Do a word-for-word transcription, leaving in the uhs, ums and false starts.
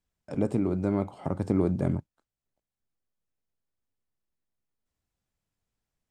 الآلات اللي قدامك والحركات اللي قدامك.